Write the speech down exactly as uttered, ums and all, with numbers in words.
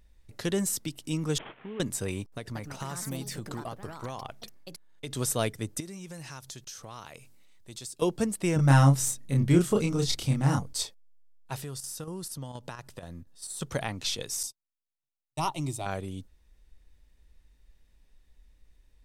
I couldn't speak English fluently like my classmates who grew up abroad. It was like they didn't even have to try. They just opened their mouths and beautiful English came out. I feel so small back then, super anxious. That anxiety